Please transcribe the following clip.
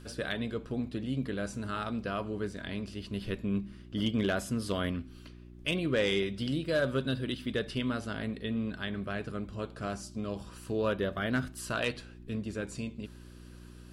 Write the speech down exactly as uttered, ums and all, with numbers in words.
dass wir einige Punkte liegen gelassen haben, da wo wir sie eigentlich nicht hätten liegen lassen sollen. Anyway, die Liga wird natürlich wieder Thema sein in einem weiteren Podcast noch vor der Weihnachtszeit in dieser zehnten